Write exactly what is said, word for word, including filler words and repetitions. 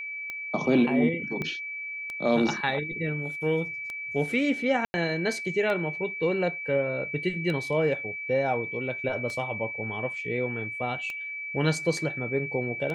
اخويا اللي ما حقيقي. بيشوفش. اه بالظبط. حقيقي المفروض. وفي في ع- ناس كتيرة المفروض تقول لك آه، بتدي نصايح وبتاع، وتقول لك لا ده صاحبك وما اعرفش ايه وما ينفعش، وناس تصلح ما بينكم وكلام